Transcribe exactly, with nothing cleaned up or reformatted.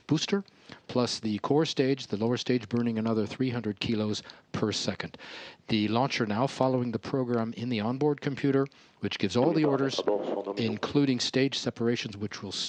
booster, plus the core stage, the lower stage burning another three hundred kilos per second. The launcher now following the program in the onboard computer, which gives all the orders, including stage separations, which will